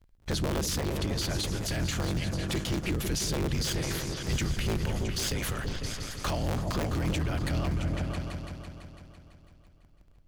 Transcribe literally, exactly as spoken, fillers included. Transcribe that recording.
as well as safety assessments and training to keep your facility safe and your people safer. Call click Grainger dot com.